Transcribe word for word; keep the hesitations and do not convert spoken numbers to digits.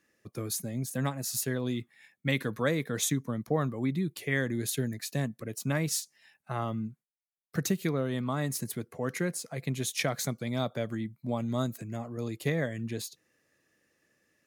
with those things. They're not necessarily make or break or super important, but we do care to a certain extent. But it's nice, um, particularly in my instance with portraits, I can just chuck something up every one month and not really care and just